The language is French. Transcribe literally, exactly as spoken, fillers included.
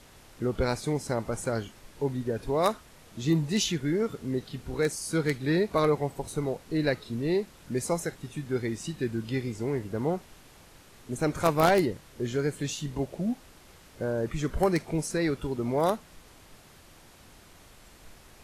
L'opération, c'est un passage obligatoire. J'ai une déchirure, mais qui pourrait se régler par le renforcement et la kiné, mais sans certitude de réussite et de guérison, évidemment. Mais ça me travaille, et je réfléchis beaucoup, euh, et puis je prends des conseils autour de moi.